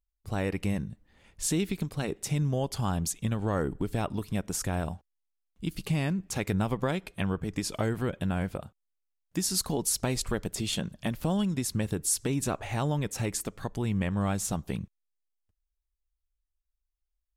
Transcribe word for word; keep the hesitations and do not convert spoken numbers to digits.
Play it again. See if you can play it ten more times in a row without looking at the scale. If you can, take another break and repeat this over and over. This is called spaced repetition, and following this method speeds up how long it takes to properly memorize something.